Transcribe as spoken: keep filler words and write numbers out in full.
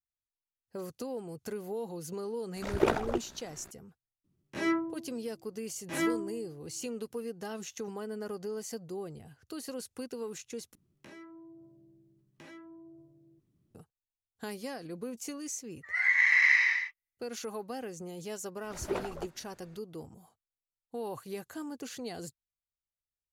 Втому, тривогу змило неймовірним щастям. Потім я кудись дзвонив, усім доповідав, що в мене народилася доня. Хтось розпитував щось. А я любив цілий світ. Першого березня я забрав своїх дівчаток додому. Ох, яка метушня!